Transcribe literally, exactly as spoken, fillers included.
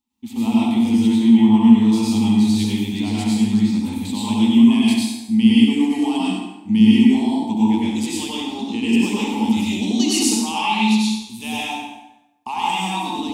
For that, because there's going to be one on your list, I'm going to say the exact same reason. So I'll let you know next. Maybe you'll get one, maybe you won't, but we'll get this. It's like, it is like, only surprised that